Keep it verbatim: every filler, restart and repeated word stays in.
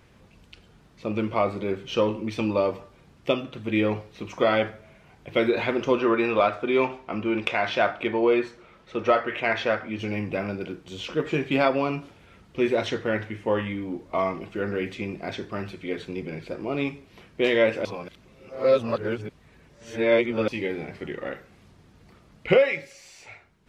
something positive, show me some love, thumbs up the video, subscribe. If I haven't told you already in the last video, I'm doing Cash App giveaways. So drop your Cash App username down in the description if you have one. Please ask your parents before you, um, if you're under eighteen, ask your parents if you guys can even accept money. But yeah, guys, I see you guys in the next video. Alright. Peace!